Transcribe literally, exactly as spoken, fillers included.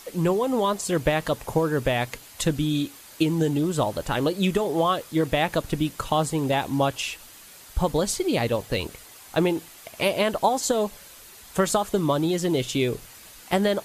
no one wants their backup quarterback to be in the news all the time. Like, you don't want your backup to be causing that much publicity, I don't think. I mean, and also, first off, the money is an issue. And then